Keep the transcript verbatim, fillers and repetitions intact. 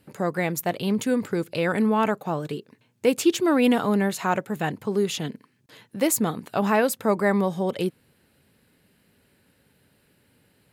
programs that aim to improve air and water quality. They teach marina owners how to prevent pollution. This month, Ohio's program will hold a